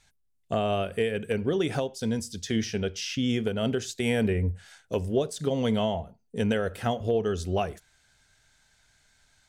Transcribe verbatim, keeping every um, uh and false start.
Uh, and, and really helps an institution achieve an understanding of what's going on in their account holder's life.